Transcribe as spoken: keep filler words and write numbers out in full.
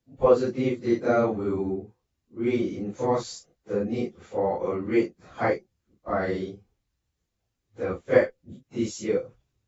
positive data will reinforce the need for a rate hike by the Fed this year.